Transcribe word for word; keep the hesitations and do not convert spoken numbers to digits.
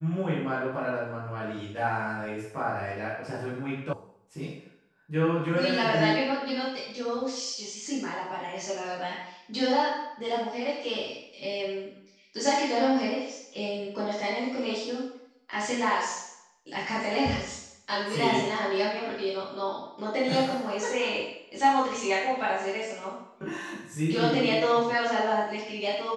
muy malo para las manualidades, para el, ar- o sea, soy muy todo, ¿sí? Yo, yo en Uy, la el, verdad, yo en- no, yo no te, yo, ush, yo sí soy mala para eso, la verdad. Yo era de las mujeres que, em, tú sabes que todas las mujeres, en, cuando están en el colegio, hacen las, las carteleras. A mí me las hacían sí, las amigas mías porque yo no, no, no tenía como ese, esa motricidad como para hacer eso, ¿no? Yo lo tenía sí, todo feo, o sea, lo- le escribía todo